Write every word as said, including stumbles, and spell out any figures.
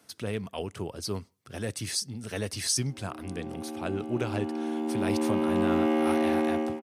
Display im Auto, also relativ, ein relativ simpler Anwendungsfall oder halt vielleicht von einer A R-App.